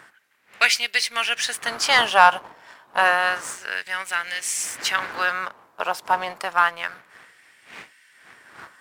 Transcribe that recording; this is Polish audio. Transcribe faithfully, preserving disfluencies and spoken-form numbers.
Właśnie być może przez ten ciężar e, związany z ciągłym rozpamiętywaniem.